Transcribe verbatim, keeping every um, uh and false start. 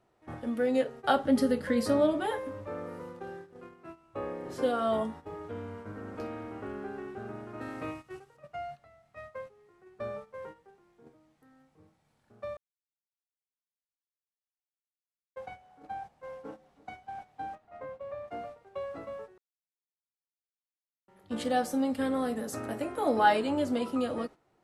and bring it up into the crease a little bit. So you should have something kind of like this. I think the lighting is making it look